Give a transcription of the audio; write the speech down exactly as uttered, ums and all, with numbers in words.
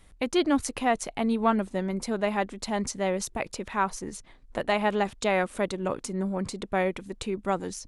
It did not occur to any one of them until they had returned to their respective houses that they had left J. Elfreda locked in the haunted abode of the two brothers.